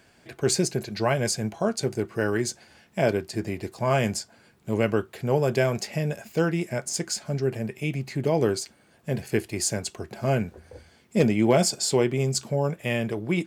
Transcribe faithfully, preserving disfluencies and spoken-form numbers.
Persistent dryness in parts of the prairies added to the declines. November canola down ten thirty at six hundred eighty-two dollars and fifty cents per ton. In the U S, soybeans, corn, and wheat